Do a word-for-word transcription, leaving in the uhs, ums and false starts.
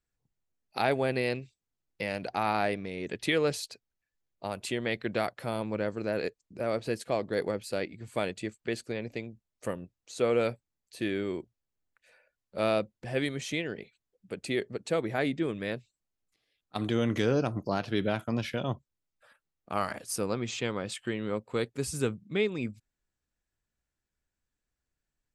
I went in and I made a tier list on tier maker dot com, whatever that it, that website's called. Great website. You can find a tier for basically anything from soda to uh heavy machinery. But tier, but Toby, how you doing, man? I'm doing good. I'm glad to be back on the show. All right, so let me share my screen real quick. This is a mainly